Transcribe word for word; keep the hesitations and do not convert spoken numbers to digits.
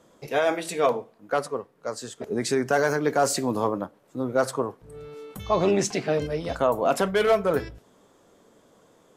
হ্যাঁ মিষ্টি খাওয়াবো, কাজ করো, কাজ শেষ করো। এদিক সেদিক তাকায় থাকলে কাজ ঠিক মতো হবে না, সুন্দর কাজ করো। কখন মিষ্টি খাবেন ভাইয়া? খাওয়াবো। আচ্ছা বেরোলাম তাহলে।